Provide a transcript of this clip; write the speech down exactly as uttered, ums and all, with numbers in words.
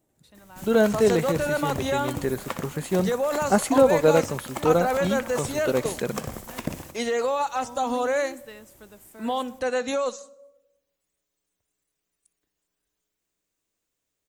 Durante el ejercicio independiente de su profesión, ha sido abogada consultora y consultora externa. Y llegó hasta Joré, monte de Dios.